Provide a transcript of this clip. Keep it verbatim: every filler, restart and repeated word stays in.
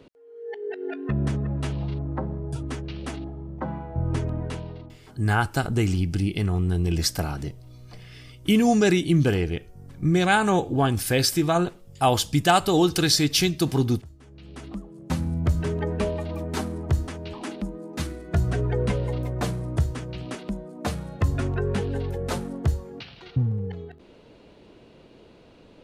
Nata dai libri e non nelle strade. I numeri in breve. Merano Wine Festival ha ospitato oltre seicento produttori.